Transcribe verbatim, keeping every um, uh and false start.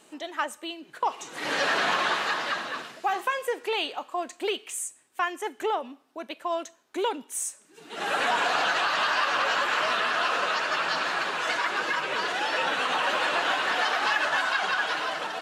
London has been cut. While fans of Glee are called Gleeks, fans of Glum would be called Glunts.